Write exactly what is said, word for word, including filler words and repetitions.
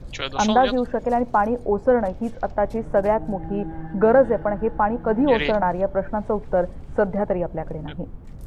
अंदाज येऊ शकेल आणि पाणी ओसरणं हीच आताची सगळ्यात मोठी गरज आहे. पण हे पाणी कधी ओसरणार या प्रश्नाचं उत्तर सध्या तरी आपल्याकडे नाही.